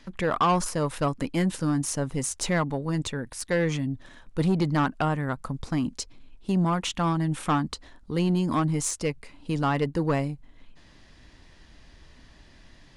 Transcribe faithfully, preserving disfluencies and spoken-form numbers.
Doctor also felt the influence of his terrible winter excursion, but he did not utter a complaint. He marched on in front, leaning on his stick. He lighted the way.